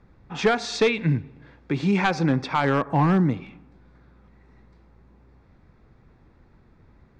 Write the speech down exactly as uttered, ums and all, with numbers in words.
just Satan, but he has an entire army.